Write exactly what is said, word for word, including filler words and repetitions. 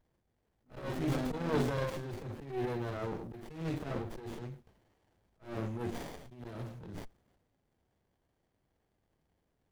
Uh, the poll results are just completed in uh, the teaming competition, um, which, you know, is